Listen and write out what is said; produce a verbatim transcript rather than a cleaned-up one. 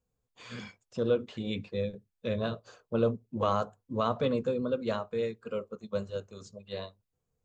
चलो ठीक है है ना। मतलब वहां वहां पे नहीं तो मतलब यहाँ पे करोड़पति बन जाते, उसमें क्या है।